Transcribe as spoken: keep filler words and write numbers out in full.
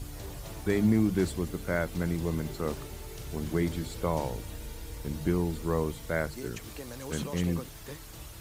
They knew this was the path many women took when wages stalled and bills rose faster than any